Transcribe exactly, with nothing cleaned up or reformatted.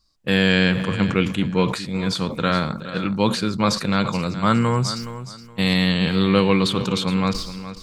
Eh, por ejemplo, el kickboxing es otra. El box es más que nada con las manos. Eh, luego los otros son más